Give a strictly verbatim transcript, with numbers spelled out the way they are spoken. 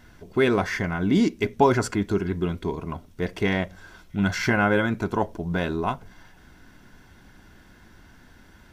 quella scena lì e poi c'ha scritto il libro intorno, perché è una scena veramente troppo bella.